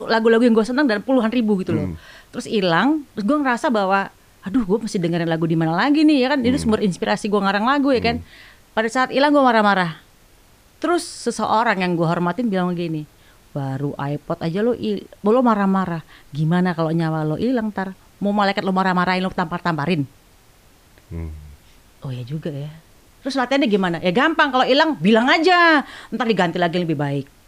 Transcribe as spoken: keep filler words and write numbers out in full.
lagu-lagu yang gue seneng dan puluhan ribu gitu loh. Hmm. Terus hilang, terus gue ngerasa bahwa aduh gue mesti dengerin lagu di mana lagi nih ya kan. Itu hmm. sumber inspirasi gue ngarang lagu ya kan. Hmm. Pada saat hilang gue marah-marah. Terus seseorang yang gue hormatin bilang gini, baru iPod aja lo, il- lo marah-marah. Gimana kalau nyawa lo hilang ntar? Mau malaikat lo marah-marahin, lo tampar-tamparin? Hmm. Oh ya juga ya. Terus latihannya gimana? Ya gampang, kalau hilang bilang aja, ntar diganti lagi lebih baik.